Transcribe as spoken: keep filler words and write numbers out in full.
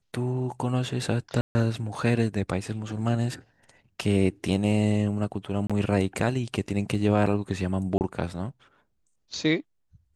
¿Tú conoces a estas mujeres de países musulmanes que tienen una cultura muy radical y que tienen que llevar algo que se llaman burkas, ¿no? Sí,